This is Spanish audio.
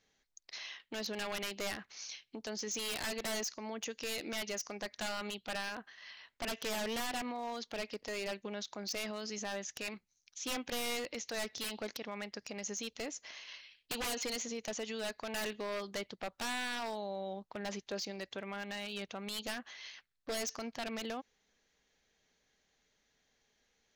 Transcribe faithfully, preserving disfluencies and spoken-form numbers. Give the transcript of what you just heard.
no es una buena idea. Entonces sí, agradezco mucho que me hayas contactado a mí para, para que habláramos, para que te diera algunos consejos, y sabes que siempre estoy aquí en cualquier momento que necesites. Igual si necesitas ayuda con algo de tu papá o con la situación de tu hermana y de tu amiga, puedes contármelo.